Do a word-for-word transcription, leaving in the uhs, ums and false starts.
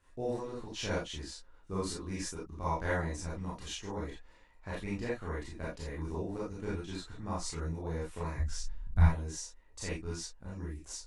All the little churches, those at least that the barbarians had not destroyed, had been decorated that day with all that the villagers could muster in the way of flags, banners, tapers, and wreaths.